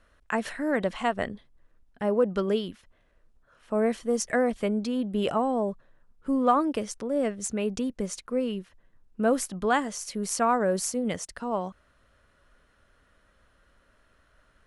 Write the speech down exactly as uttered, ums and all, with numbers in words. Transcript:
I've heard of heaven, I would believe. For if this earth indeed be all, who longest lives may deepest grieve, most blessed who sorrows soonest call.